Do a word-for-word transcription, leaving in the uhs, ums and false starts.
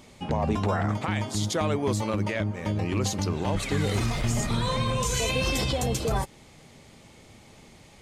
Bobby Brown. Hi, this is Charlie Wilson of the Gap Band, and you listen to the Lost in the eighties. So this is Janet Jackson.